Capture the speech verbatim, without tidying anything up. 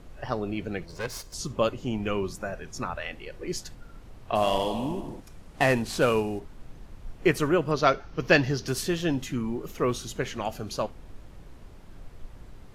Helen even exists, but he knows that it's not Andy, at least. Um, and so it's a real puzzle out, but then his decision to throw suspicion off himself